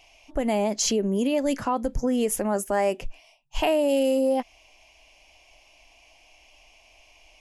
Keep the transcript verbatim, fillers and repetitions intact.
Open it. She immediately called the police and was like, hey,